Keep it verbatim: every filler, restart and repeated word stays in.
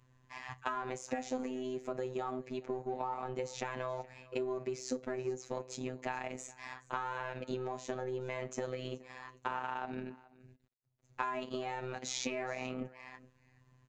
Um, especially for the young people who are on this channel, it will be super useful to you guys, um, emotionally, mentally. Um, I am sharing